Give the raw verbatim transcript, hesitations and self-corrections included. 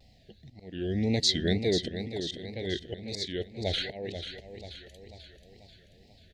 Murió en un accidente de tren de una ciudad, la Harry.